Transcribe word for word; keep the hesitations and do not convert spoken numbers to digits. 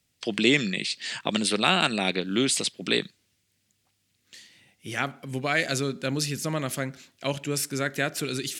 Problem nicht. Aber eine Solaranlage löst das Problem. Ja, wobei, also da muss ich jetzt nochmal nachfragen, auch du hast gesagt, ja, zu, also ich